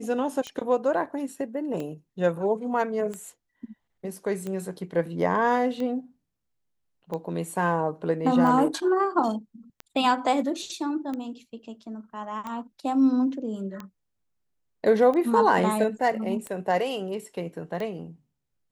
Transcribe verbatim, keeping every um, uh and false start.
Nossa, acho que eu vou adorar conhecer Belém. Já vou arrumar minhas, minhas coisinhas aqui para viagem. Vou começar a É planejar uma meu. ótima rota. Tem Alter do Chão também, que fica aqui no Pará, que é muito lindo. Eu já ouvi Uma falar em praia Santa... é em assim. Santarém, esse que é em Santarém?